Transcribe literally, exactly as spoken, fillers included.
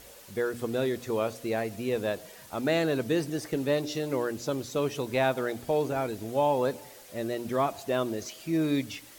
Very familiar to us, the idea that a man at a business convention or in some social gathering pulls out his wallet and then drops down this huge